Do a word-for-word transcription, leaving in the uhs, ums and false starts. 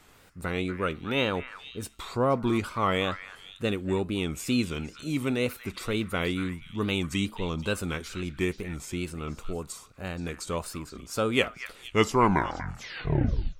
value right now is probably higher than it will be in season, even if the trade value remains equal and doesn't actually dip in season and towards uh, next off season. So yeah, that's where I'm at.